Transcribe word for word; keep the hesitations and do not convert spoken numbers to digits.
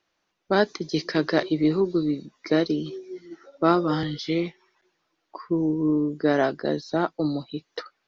bategekaga ibihugu bigari babanje kugaragaza umuheto